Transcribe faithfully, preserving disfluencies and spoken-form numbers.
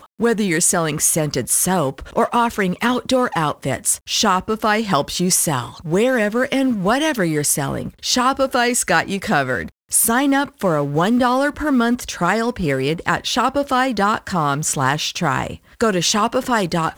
Whether you're selling scented soap or offering outdoor outfits, Shopify helps you sell. Wherever and whatever you're selling, Shopify's got you covered. Sign up for a one dollar per month trial period at shopify.com slash try. Go to shopify.com